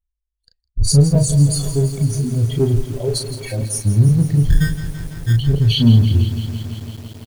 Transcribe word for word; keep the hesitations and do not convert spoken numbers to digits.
Besonders unzufrieden sind natürlich die ausgegrenzten Jugendlichen und ihre Familien.